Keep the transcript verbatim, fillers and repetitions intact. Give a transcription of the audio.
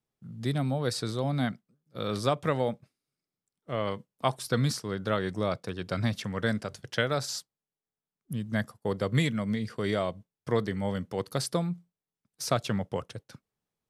Dinamo ove sezone zapravo, ako ste mislili, dragi gledatelji, da nećemo rentat večeras i nekako da mirno Miho i ja prodim ovim podcastom, sad ćemo početi.